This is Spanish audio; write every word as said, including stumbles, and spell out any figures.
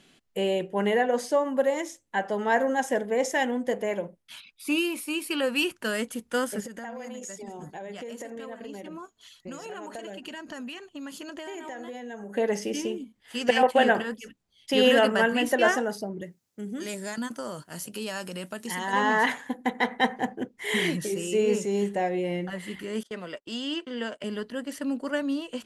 eh, poner a los hombres a tomar una cerveza en un tetero. Sí, sí, sí lo he visto, es chistoso, Ese ese está también es buenísimo. gracioso. A ver Ya, quién ese está termina primero. buenísimo. No, y Eso, las mujeres anótalo que ahí. quieran también, imagínate Sí, ganar una. también las mujeres, sí, sí. Sí, sí, de Pero hecho yo bueno, creo que, yo sí, creo que normalmente lo hacen Patricia los hombres. Ujú. les gana a todos, así que ella va a querer participar en eso. Ah, y sí, Sí, sí, está bien. así que dejémoslo. Y lo- el otro que se me ocurre a mí es